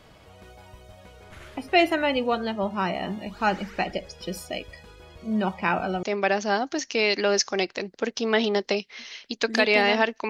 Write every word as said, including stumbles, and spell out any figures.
I suppose I'm only one level higher. I can't expect it to just like knock out a level. Embarazada, pues que lo desconecten, porque imagínate, y tocaría dejar como